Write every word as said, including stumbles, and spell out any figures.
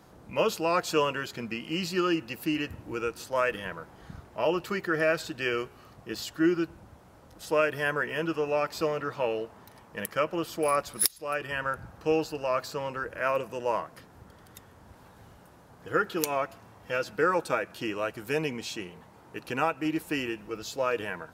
Most lock cylinders can be easily defeated with a slide hammer. All the tweaker has to do is screw the slide hammer into the lock cylinder hole, and a couple of swats with the slide hammer pulls the lock cylinder out of the lock. The Herculock has a barrel type key like a vending machine. It cannot be defeated with a slide hammer.